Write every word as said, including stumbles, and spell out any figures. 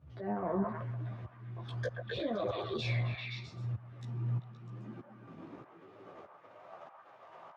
down. Okay.